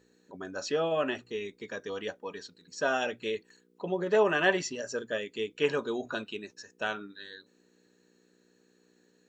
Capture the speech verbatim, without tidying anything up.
recomendaciones, qué, qué categorías podrías utilizar, qué, como que te haga un análisis acerca de qué, qué es lo que buscan quienes están... Eh,